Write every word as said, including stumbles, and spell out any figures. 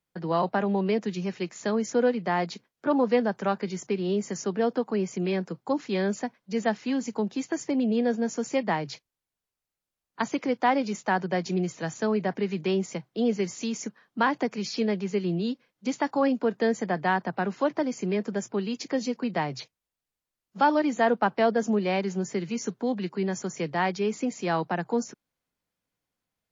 gradual para um momento de reflexão e sororidade, promovendo a troca de experiências sobre autoconhecimento, confiança, desafios e conquistas femininas na sociedade. A secretária de Estado da Administração e da Previdência, em exercício, Marta Cristina Ghiselini, destacou a importância da data para o fortalecimento das políticas de equidade. Valorizar o papel das mulheres no serviço público e na sociedade é essencial para construir